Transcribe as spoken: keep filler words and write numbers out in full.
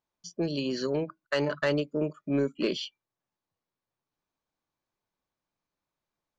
ersten Lesung eine Einigung möglich.